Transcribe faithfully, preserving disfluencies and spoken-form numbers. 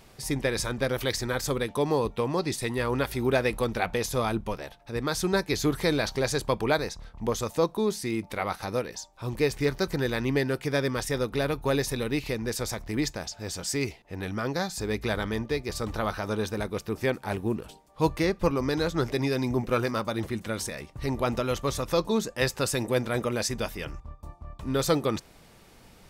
Es interesante reflexionar sobre cómo Otomo diseña una figura de contrapeso al poder, además una que surge en las clases populares, bosozokus y trabajadores. Aunque es cierto que en el anime no queda demasiado claro cuál es el origen de esos activistas, eso sí, en el manga se ve claramente que son trabajadores de la construcción algunos, o que por lo menos no han tenido ningún problema para infiltrarse ahí. En cuanto a los bosozokus, estos se encuentran con la situación. No son constantes.